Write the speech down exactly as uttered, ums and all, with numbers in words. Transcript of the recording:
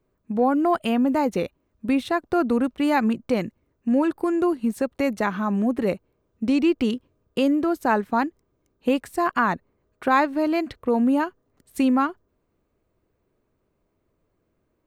ᱵᱚᱨᱱᱚ ᱮᱢ ᱮᱫᱟᱭ ᱡᱮ ᱵᱤषᱟᱠᱛᱚ ᱫᱩᱨᱤᱵᱽ ᱨᱮᱭᱟᱜ ᱢᱤᱫᱴᱮᱱ ᱢᱩᱞᱠᱩᱱᱫᱩ ᱦᱤᱥᱟᱹᱵᱽᱛᱮ ᱡᱟᱦᱟᱸ ᱢᱩᱫᱽᱨᱮ ᱰᱤᱰᱤᱴᱤ, ᱮᱱᱫᱳᱥᱟᱞᱯᱷᱟᱱ, ᱦᱮᱠᱥᱟ ᱟᱨ ᱴᱨᱟᱭᱵᱷᱮᱞᱮᱱᱴ ᱠᱨᱳᱢᱤᱭᱟ, ᱥᱤᱢᱟ,